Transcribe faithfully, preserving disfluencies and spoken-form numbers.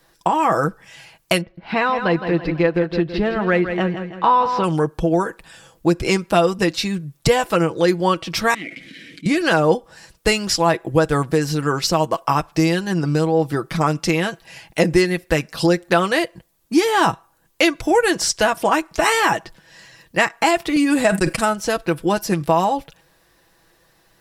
are and how, how they put, put together, together to generate, generate an, an awesome report with info that you definitely want to track. You know, things like whether a visitor saw the opt-in in the middle of your content, and then if they clicked on it. Yeah, important stuff like that. Now, after you have the concept of what's involved,